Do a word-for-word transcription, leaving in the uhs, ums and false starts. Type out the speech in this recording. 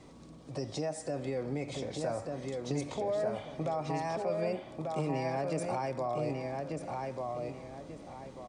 the gist of your mixture. So your just mixture. pour so about just half pour of it in there. I just eyeball it. In there, I just eyeball it.